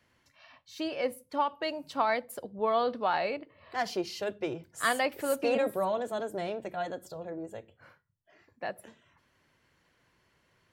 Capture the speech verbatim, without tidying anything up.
She is topping charts worldwide. Yeah, she should be. And like Philippines... Scooter Braun, is that his name? The guy that stole her music? That's...